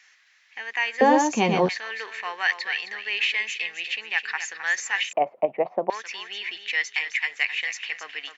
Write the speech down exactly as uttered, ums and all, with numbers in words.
Advertisers can also look forward to innovations in reaching their customers such as addressable T V features and transactions capability.